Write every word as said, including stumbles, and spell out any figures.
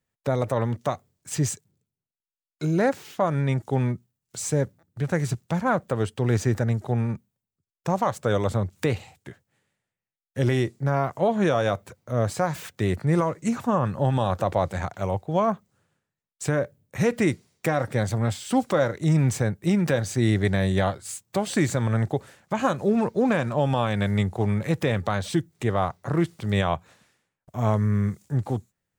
tällä tavalla, mutta siis leffan niin kuin se, jotenkin se päräyttävyys tuli siitä niin kuin tavasta, jolla se on tehty. Eli nämä ohjaajat, äh, Safdiet, niillä on ihan oma tapa tehdä elokuvaa. Se heti kärkeen semmoinen superintensiivinen ja tosi semmoinen niin kuin vähän unenomainen niin kuin eteenpäin sykkivä rytmi ja äm, niin kuin